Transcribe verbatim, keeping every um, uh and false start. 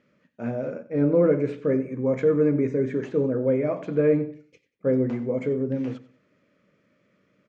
Uh, and Lord, I just pray that you'd watch over them, be with those who are still on their way out today. Pray, Lord, you'd watch over them as